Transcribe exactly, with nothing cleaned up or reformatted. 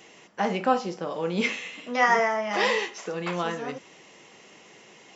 as in cause she's the only she's the only one with